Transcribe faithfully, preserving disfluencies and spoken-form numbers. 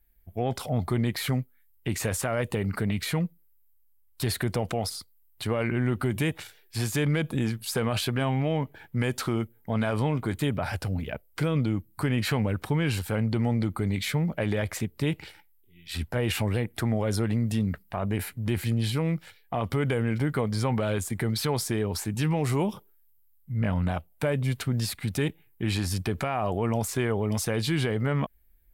rentre en connexion et que ça s'arrête à une connexion, qu'est-ce que t'en penses? Tu vois, le, le côté, j'essaie de mettre, et ça marchait bien un moment, mettre en avant le côté, bah attends, il y a plein de connexions. Moi, le premier, je vais faire une demande de connexion, elle est acceptée. J'ai pas échangé avec tout mon réseau LinkedIn. Par déf- définition, un peu d'amener le truc en disant, bah c'est comme si on s'est, on s'est dit bonjour, mais on n'a pas du tout discuté. Et j'hésitais pas à relancer, relancer là-dessus. J'avais même